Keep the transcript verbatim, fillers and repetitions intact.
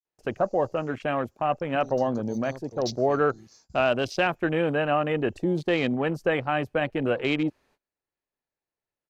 A couple of thunder showers popping up along the New Mexico border uh, this afternoon, then on into Tuesday and Wednesday, highs back into the eighties.